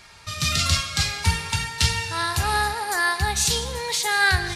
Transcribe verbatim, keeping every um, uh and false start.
啊，心上